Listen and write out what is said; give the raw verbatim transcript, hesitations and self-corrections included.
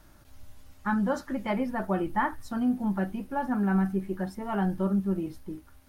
Ambdós criteris de qualitat són incompatibles amb la massificació de l'entorn turístic.